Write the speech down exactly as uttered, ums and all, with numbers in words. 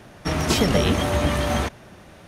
Chile.